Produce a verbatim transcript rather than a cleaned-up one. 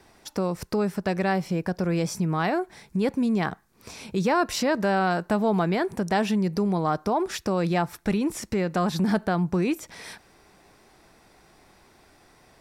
что в той фотографии, которую я снимаю, нет меня. И я вообще до того момента даже не думала о том, что я в принципе должна там быть.